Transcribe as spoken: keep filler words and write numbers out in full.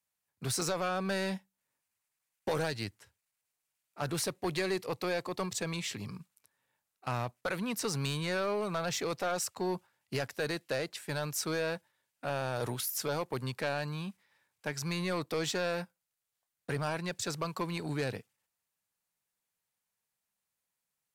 Jdu se za vámi poradit a jdu se podělit o to, jak o tom přemýšlím. A první, co zmínil na naši otázku, jak tedy teď financuje uh, růst svého podnikání, tak zmínil to, že primárně přes bankovní úvěry.